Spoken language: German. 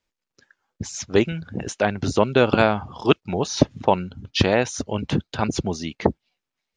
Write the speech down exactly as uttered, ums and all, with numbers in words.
Swing ist ein besonderer Rhythmus von Jazz- und Tanzmusik.